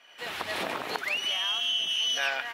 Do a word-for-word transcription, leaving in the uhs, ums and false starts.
The, the one down? Nah.